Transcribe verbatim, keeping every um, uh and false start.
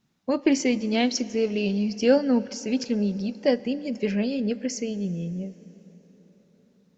Мы присоединяемся к заявлению, сделанному представителем Египта от имени Движения неприсоединения.